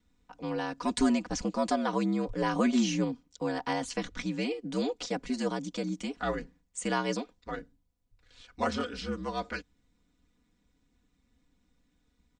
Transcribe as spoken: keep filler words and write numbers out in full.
On l'a cantonné, parce qu'on cantonne la religion, la religion à la sphère privée, donc il y a plus de radicalité. Ah oui. C'est la raison? Oui. Moi, je, je me rappelle